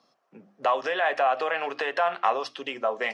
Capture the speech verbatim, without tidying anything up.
daudela eta datorren urteetan adosturik daude.